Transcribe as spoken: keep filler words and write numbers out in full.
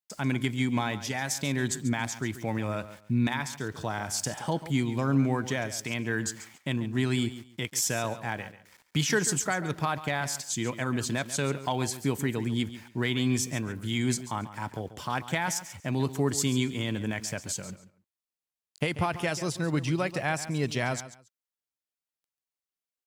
I'm going to give you my Jazz Standards Mastery Formula Masterclass to help you learn more jazz standards and really excel at it. Be sure to subscribe to the podcast so you don't ever miss an episode. Always feel free to leave ratings and reviews on Apple Podcasts, and we'll look forward to seeing you in the next episode. Hey, podcast listener, would you like to ask me a jazz